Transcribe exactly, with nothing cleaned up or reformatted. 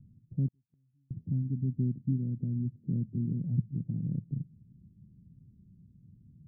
پادشاهی سنگ بزرگی را در یک جادهی اصلی قرار داد.